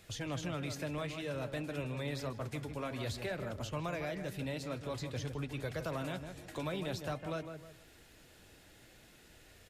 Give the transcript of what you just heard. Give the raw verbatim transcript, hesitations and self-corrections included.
La nacionalista no hagi de dependre només del Partit Popular i Esquerra. Pasqual Maragall defineix l'actual situació política catalana com a inestable